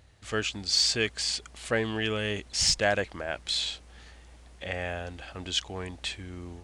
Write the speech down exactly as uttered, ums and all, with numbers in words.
version six frame relay static maps, and I'm just going to